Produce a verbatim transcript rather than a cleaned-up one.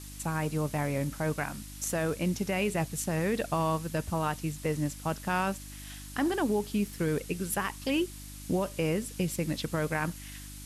inside your very own program. So in today's episode of the Pilates Business Podcast, I'm going to walk you through exactly what is a signature program